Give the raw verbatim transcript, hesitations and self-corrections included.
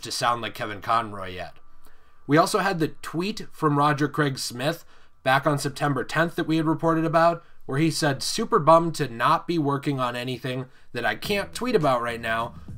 to sound like Kevin Conroy yet. We also had the tweet from Roger Craig Smith back on September tenth that we had reported about, where he said, super bummed to not be working on anything that I can't tweet about right now,